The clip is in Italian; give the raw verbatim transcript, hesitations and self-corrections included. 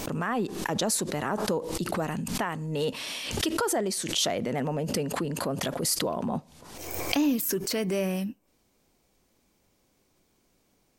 ormai ha già superato i quaranta anni. Che cosa le succede nel momento in cui incontra quest'uomo? Eh, succede...